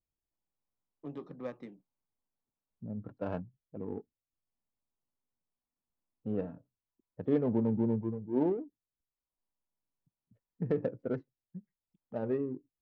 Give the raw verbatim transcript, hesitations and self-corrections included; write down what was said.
untuk kedua tim. Main bertahan. Kalau iya. Jadi nunggu nunggu nunggu nunggu terus nanti